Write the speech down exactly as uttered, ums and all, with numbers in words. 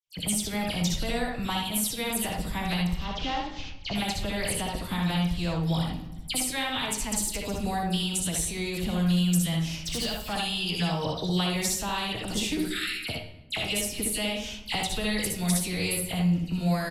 Instagram and Twitter. My Instagram is at the Crime Vine Podcast, and my Twitter is at the Crime Vine P O one. Instagram, I tend to stick with more memes, like serial killer memes, and just a funny, you know, lighter side of the true crime, I guess you could say. And Twitter is more serious and more